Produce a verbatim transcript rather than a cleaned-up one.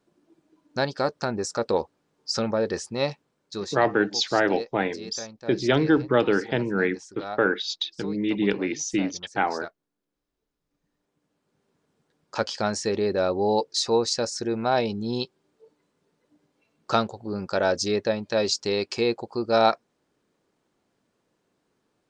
何かあったんですかと、その場でですね、Robert's rival claims his younger brother Henry the First immediately seized power. 火器管制レーダーを照射する前に、韓国軍から自衛隊に対して警告が